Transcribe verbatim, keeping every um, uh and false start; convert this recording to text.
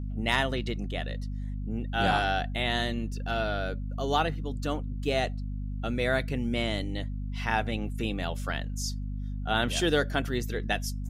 Natalie didn't get it. Uh, yeah. And uh, a lot of people don't get American men having female friends. Uh, I'm yeah. sure there are countries that are, that's